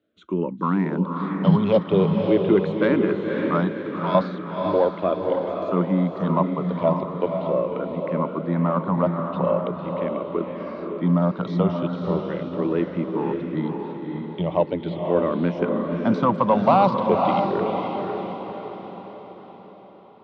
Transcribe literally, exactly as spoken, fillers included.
school a brand, and we have to we have to expand it, right, across more platforms. So he came up with the Catholic Book Club, and he came up with the American Record Club, and he came up with the American Associates Program for lay people to be, you know, helping to support our mission. And so for the last fifty years,